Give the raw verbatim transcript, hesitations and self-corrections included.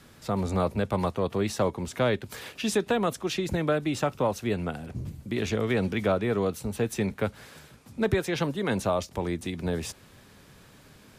samazināt nepamatoto izsaukumu skaitu. Šis ir temats, kurš īstenībā bijis aktuāls vienmēr. Bieži jau viena brigāde ierodas un secina, ka nepieciešama ģimenes ārsta palīdzība, nevis